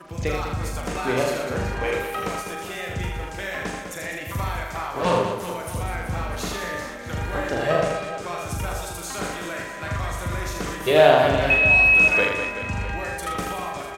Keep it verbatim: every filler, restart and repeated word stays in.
Take, we have Whoa. What the hell? Yeah, I mean,